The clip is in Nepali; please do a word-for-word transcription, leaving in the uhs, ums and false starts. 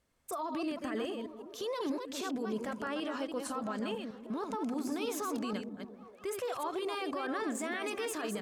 अभिनेताले किन मुख्य भूमिका पाइरहेको छ भन्ने म त बुझ्नै सक्दिन। त्यसले अभिनय गर्न जानेकै छैन।